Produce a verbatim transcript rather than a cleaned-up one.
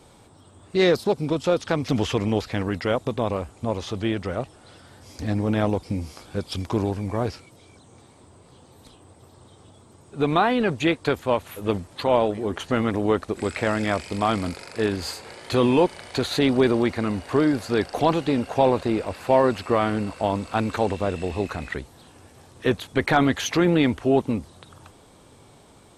Yeah, it's looking good. So it's come to a sort of North Canterbury drought, but not a not a severe drought. And we're now looking at some good autumn growth. The main objective of the trial or experimental work that we're carrying out at the moment is to look to see whether we can improve the quantity and quality of forage grown on uncultivatable hill country. It's become extremely important